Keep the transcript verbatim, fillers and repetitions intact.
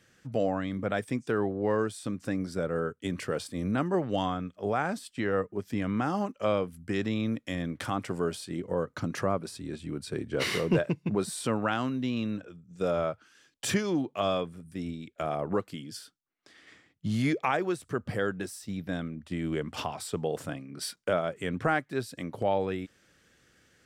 boring, but I think there were some things that are interesting. Number one, last year, with the amount of bidding and controversy, or controversy, as you would say, Jethro, that was surrounding the two of the uh, rookies, you, I was prepared to see them do impossible things uh, in practice and quali.